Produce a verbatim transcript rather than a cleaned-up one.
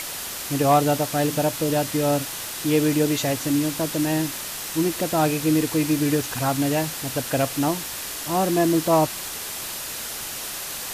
मेरी और ज़्यादा फाइल करप्ट हो जाती है और ये वीडियो भी शायद से नहीं होता। तो मैं उम्मीद करता हूँ आगे की मेरी कोई भी वीडियोस ख़राब ना जाए, मतलब करप्ट ना हो। और मैं मिलता हूँ आप